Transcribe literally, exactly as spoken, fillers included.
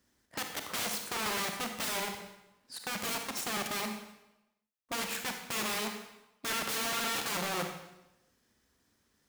cut the crust from a loaf of bread, scoop off the center, wash with butter, and brown in the oven.